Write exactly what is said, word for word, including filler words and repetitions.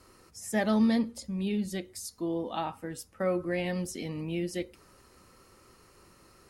Settlement Music School offers programs in music